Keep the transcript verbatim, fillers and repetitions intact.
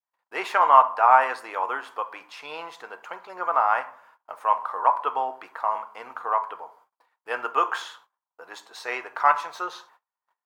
They shall not die as the others, but be changed in the twinkling of an eye, and from corruptible become incorruptible. Then the books, that is to say, the consciences,